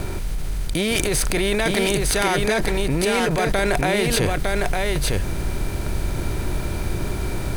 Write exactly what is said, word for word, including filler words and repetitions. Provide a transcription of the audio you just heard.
ई स्क्रीनक नीचाँ नील बटन अछि बटन अछि